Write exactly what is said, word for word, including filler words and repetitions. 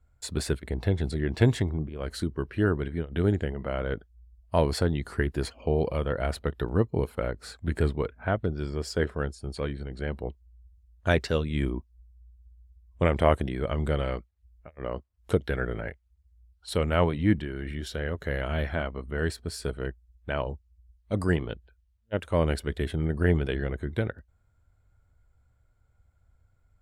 specific intention. So your intention can be like super pure, but if you don't do anything about it, all of a sudden you create this whole other aspect of ripple effects. Because what happens is, let's say, for instance, I'll use an example. I tell you, when I'm talking to you, I'm going to, I don't know, cook dinner tonight. So now what you do is you say, okay, I have a very specific now agreement. You have to call an expectation an agreement that you're going to cook dinner.